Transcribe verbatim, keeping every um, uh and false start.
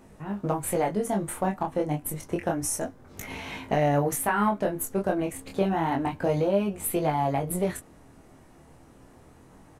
Donc, c'est la deuxième fois qu'on fait une activité comme ça. Euh, au centre, un petit peu comme l'expliquait ma, ma collègue, c'est la, la diversité.